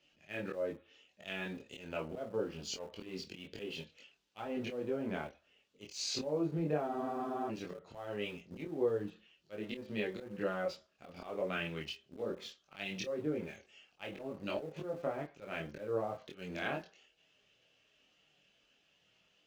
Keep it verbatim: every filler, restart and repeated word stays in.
Android and in the web version, so please be patient. I enjoy doing that. It slows me down in terms of acquiring new words, but it gives me a good grasp of how the language works. I enjoy doing that. I don't know for a fact that I'm better off doing that